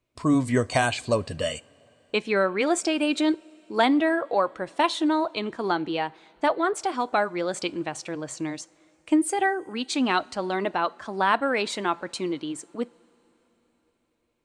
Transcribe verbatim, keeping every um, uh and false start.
Prove your cash flow today. If you're a real estate agent, lender, or professional in Colombia that wants to help our real estate investor listeners, consider reaching out to learn about collaboration opportunities with